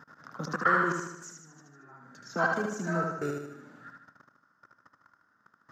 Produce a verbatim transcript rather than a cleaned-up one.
because they're always. So I think similar thing.